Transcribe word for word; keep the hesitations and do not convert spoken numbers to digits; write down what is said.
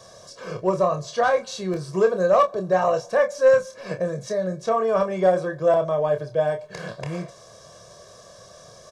was on strike. She was living it up in Dallas, Texas, and in San Antonio. How many of you guys are glad my wife is back? I mean,